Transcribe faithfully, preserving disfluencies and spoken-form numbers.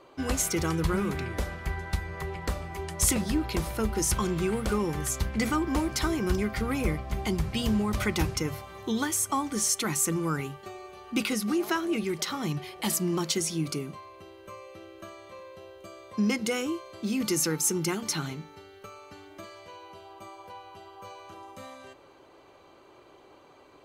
Wasted on the road. So you can focus on your goals, devote more time on your career, and be more productive. Less all the stress and worry. Because we value your time as much as you do. Midday, you deserve some downtime.